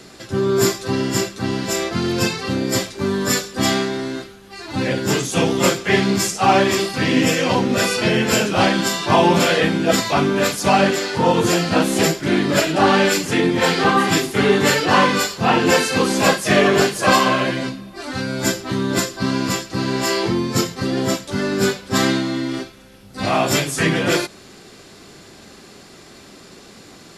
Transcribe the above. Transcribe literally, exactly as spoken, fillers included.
Der Besucher bin's ei, fliehe um das Mädelein, haue in der Bande zwei, wo sind das im Blümelein, singen uns die Vögelein, alles muss verzehrt sein. Darin singen